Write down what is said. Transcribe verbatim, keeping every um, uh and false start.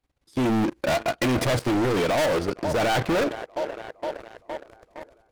seen uh, any testing really at all. Is, it, is that accurate?